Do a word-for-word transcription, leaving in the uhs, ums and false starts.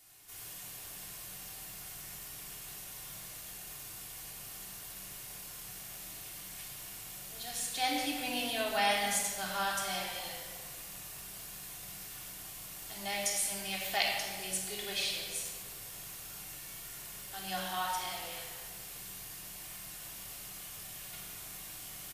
Just gently bringing your awareness to the heart area and noticing the effect of these good wishes on your heart area.